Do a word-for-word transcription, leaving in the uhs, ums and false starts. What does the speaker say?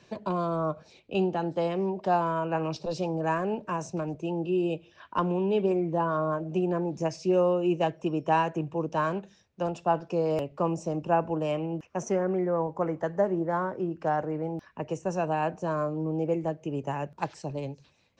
eh, intentem que la nostra gent gran es mantingui amb un nivell de dinamització i d'activitat important, doncs perquè, com sempre, volem la seva millor qualitat de vida i que arribin a aquestes edats amb un nivell d'activitat excel·lent.